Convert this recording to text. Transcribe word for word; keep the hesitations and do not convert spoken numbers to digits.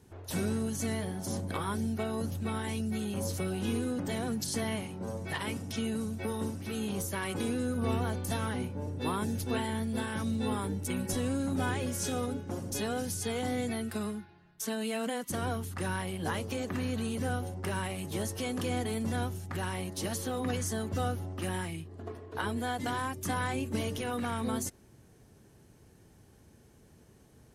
Bruises on both my knees for you, don't say thank you, oh please. I do what I want when I'm wanting to, my soul so sad and cold. So you're the tough guy, like it really tough guy, just can't get enough guy, just always above guy. I'm not that type, make your mama